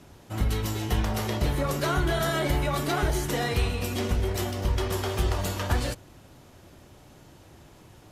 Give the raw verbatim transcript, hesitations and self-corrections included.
If you're gonna, if you're gonna stay.